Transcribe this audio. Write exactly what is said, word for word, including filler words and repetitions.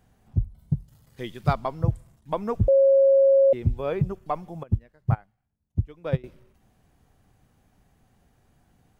thì chúng ta bấm nút bấm nút với nút bấm của mình nha các bạn. Chuẩn bị.